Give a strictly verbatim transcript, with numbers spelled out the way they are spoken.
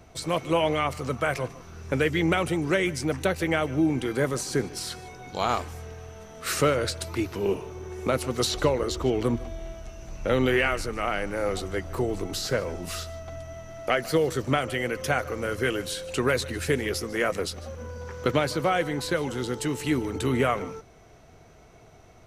It's not long after the battle, and they've been mounting raids and abducting our wounded ever since. Wow. First people. That's what the scholars call them. Only Azanai knows what they call themselves. I thought of mounting an attack on their village to rescue Phineas and the others. But my surviving soldiers are too few and too young.